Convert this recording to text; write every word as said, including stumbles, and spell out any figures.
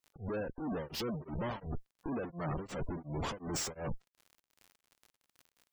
وإلى جلب المعه إلى المعرفة المخلصة